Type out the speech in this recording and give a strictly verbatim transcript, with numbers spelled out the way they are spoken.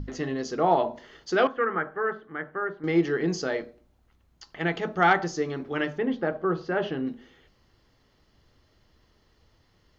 tinnitus at all. So that was sort of my first my first major insight. And I kept practicing, and when I finished that first session,